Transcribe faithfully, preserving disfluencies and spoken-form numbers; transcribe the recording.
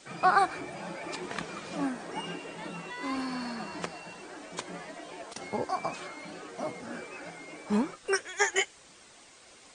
아, 어? 어?